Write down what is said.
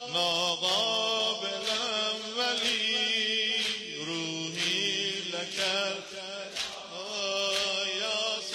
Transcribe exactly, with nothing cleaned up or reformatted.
ناقابل ولی روحی لکل